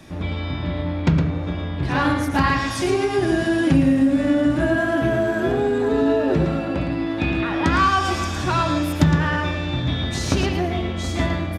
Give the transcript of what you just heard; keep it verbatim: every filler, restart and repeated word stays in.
comes back to you.